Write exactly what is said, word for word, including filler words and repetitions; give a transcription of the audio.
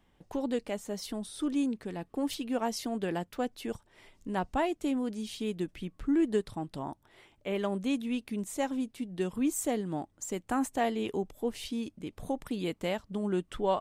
La Cour de cassation souligne que la configuration de la toiture n'a pas été modifiée depuis plus de trente ans. Elle en déduit qu'une servitude de ruissellement s'est installée au profit des propriétaires dont le toit